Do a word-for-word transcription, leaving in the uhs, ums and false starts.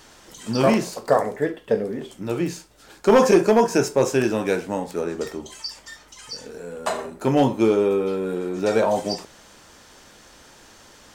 Novice. En quarante-huit, tu étais novice. Novice. Comment que, comment que ça se passait les engagements sur les bateaux? euh, Comment que vous avez rencontré?